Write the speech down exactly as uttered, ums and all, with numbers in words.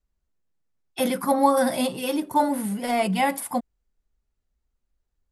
Ele como ele como é, Geralt